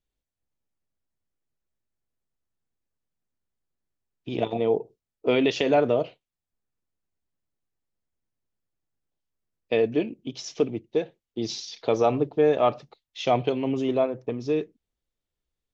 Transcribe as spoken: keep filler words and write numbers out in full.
Yani o öyle şeyler de var. E, dün iki sıfır bitti. Biz kazandık ve artık şampiyonluğumuzu ilan etmemizi